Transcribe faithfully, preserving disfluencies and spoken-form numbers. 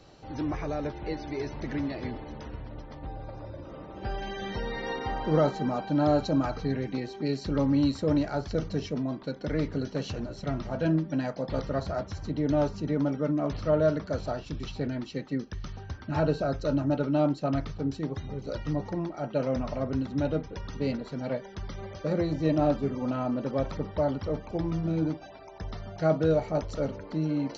ዝመሓላለፍ ኤስ ቢ ኤስ ትግርኛ እዩ ክቡራት ሰማዕትና ሰማዕቲ ሬድዮ ኤስ ቢ ኤስ ሎሚ ሶኒ ዓሰርተ ሸሞንተ ጥሪ ክልተ ሽሕን ዕስራን ሓደን ብናይ ኣቆጣፅራ ሰዓት ስቱድዮና ስቱድዮ መልበርን ኣውስትራልያ ልክዕ ሰዓት ሽዱሽተ ናይ ምሸት እዩ ንሓደ ሰዓት ፀንሕ መደብና ምሳና ከተምሲ ብክብሪ ዘዕድመኩም ኣዳለውን ኣቕራብን እዚ መደብ በየነ ሰመረ ድሕሪ ዜና ዝህልውና መደባት ክፋልጠኩም ካብ ሓፀርቲ